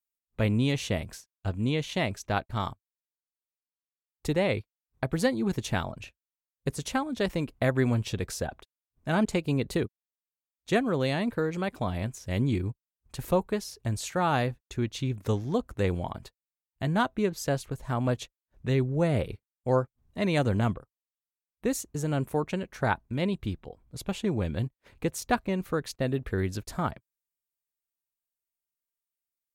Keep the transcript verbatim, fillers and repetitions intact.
by Nia Shanks of nia shanks dot com. Today, I present you with a challenge. It's a challenge I think everyone should accept, and I'm taking it too. Generally, I encourage my clients, and you, to focus and strive to achieve the look they want, and not be obsessed with how much they weigh or any other number. This is an unfortunate trap many people, especially women, get stuck in for extended periods of time.